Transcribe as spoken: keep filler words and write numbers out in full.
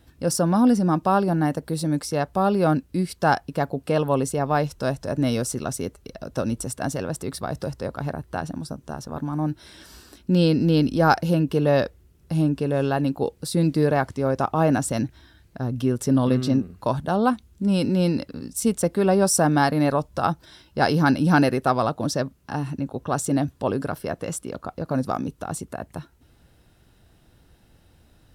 jossa on mahdollisimman paljon näitä kysymyksiä ja paljon yhtä ikään kuin kelvollisia vaihtoehtoja, että ne ei ole sellaisia, että on itsestään selvästi yksi vaihtoehto, joka herättää semmoista, että tämä se varmaan on. Niin, niin, ja henkilö, henkilöllä niin kuin syntyy reaktioita aina sen uh, guilty knowledgein mm. kohdalla, niin, niin sitten se kyllä jossain määrin erottaa ja ihan, ihan eri tavalla kuin se äh, niin kuin klassinen polygrafiatesti, joka, joka nyt vaan mittaa sitä, että